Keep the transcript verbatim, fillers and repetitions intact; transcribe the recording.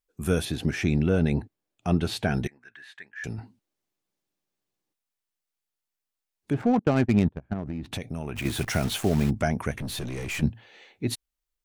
versus machine learning, understanding the distinction. Before diving into how these technologies are transforming bank reconciliation, it's